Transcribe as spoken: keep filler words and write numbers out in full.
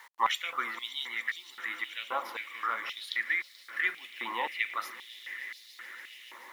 Масштабы изменения климата и деградации окружающей среды требуют принятия последних